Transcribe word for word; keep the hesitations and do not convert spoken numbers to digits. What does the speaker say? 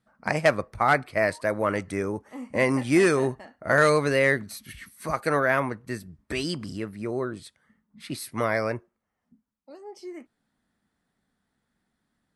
I have a podcast I want to do, and you are over there fucking around with this baby of yours. She's smiling. Wasn't she the...